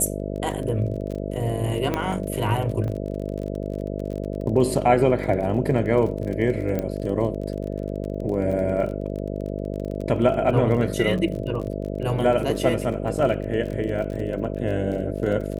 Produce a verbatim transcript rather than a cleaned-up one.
اقدم آه، جامعه في العالم كله. بص، عايز اقول لك حاجه، انا ممكن اجاوب من غير اختيارات و طب لا، قبل لو ما ما اجاوب من طلعتش هي اختيارات. دي اختيارات، لو ما لا لا طب طلعتش هي استنى دي. استنى هسألك، هي هي هي م- آه، في في